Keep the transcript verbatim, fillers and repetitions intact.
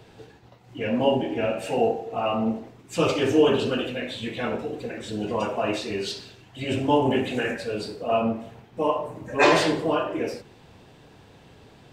you know, mold, you know, for um, firstly avoid as many connectors as you can, or put the connectors in the dry places. Use molded connectors, um, but there are some quite yes.